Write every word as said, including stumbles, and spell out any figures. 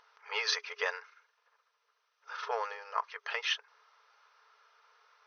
Music again. The forenoon occupation.